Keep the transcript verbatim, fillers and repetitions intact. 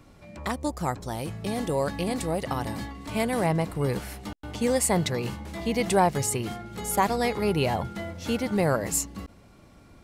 Apple CarPlay and or Android Auto, panoramic roof, keyless entry, heated driver's seat, satellite radio, heated mirrors.